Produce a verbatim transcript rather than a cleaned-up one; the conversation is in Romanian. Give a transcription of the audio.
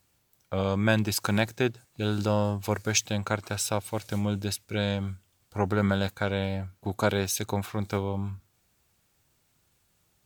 uh, Man Disconnected. El uh, vorbește în cartea sa foarte mult despre problemele care, cu care se confruntă um,